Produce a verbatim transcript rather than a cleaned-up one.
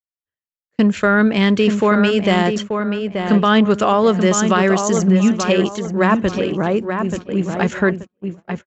Confirm, Andy, Confirm, for me that, Andy, for me that combined with all of this, viruses mutate rapidly, right? Rapidly, we've, we've, right? I've heard, we've, I've